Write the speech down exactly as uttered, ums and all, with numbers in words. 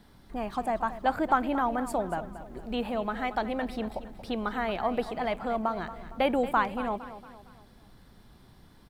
ไงเข้าใจปะแล้วคือตอนที่น้องมันส่งแบบดีเทลมาให้ตอนที่มันพิมพ์พิมพ์มาให้อ้อมไปคิดอะไรเพิ่มบ้างอะได้ดูไฟล์ที่น้อง